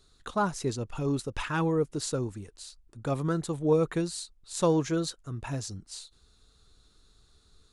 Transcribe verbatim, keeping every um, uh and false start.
Classes opposed the power of the Soviets, the government of workers, soldiers and peasants.